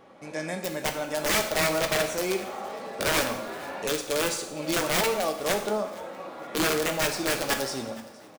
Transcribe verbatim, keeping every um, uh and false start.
Intendente, me están planteando otra hora para seguir, pero bueno, esto es un día una hora, otro otro, y lo veremos decirle a los campesinos.